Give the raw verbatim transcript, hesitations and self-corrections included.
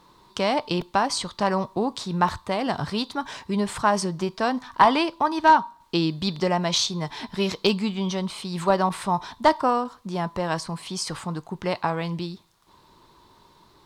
quai et pas sur talons hauts qui martèlent, rythme, une phrase détonne « Allez, on y va !» Et bip de la machine, rire aigu d'une jeune fille, voix d'enfant. « D'accord !» dit un père à son fils sur fond de couplet R and B.